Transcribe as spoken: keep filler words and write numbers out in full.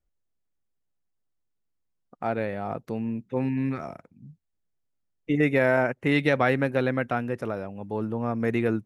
अरे यार तुम तुम ठीक है ठीक है भाई, मैं गले में टांग के चला जाऊंगा, बोल दूंगा मेरी गलती